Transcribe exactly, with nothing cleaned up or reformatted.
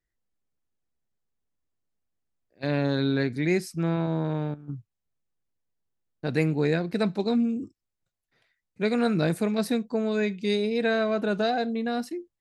El Eclipse no, no tengo idea, porque tampoco mm, creo que no han dado información como de qué era, va a tratar, ni nada así.